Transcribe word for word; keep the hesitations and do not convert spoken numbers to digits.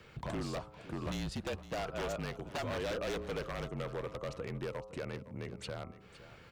Kyllä, kyllä. Niin sit, että, jos niinku, ajattelee kaksikymmentä vuoden takaista indie-rockia, niin, niin sehän